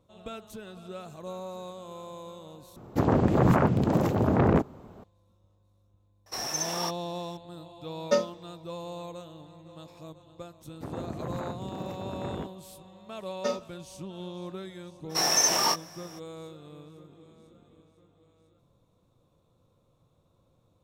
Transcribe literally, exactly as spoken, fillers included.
الزهراء من دون دارم محبت زهراء مرا به سوره گم